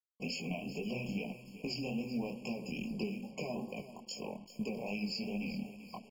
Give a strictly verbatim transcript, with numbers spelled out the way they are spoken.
Islandia es la lengua tati del caucaso de raíz iraní.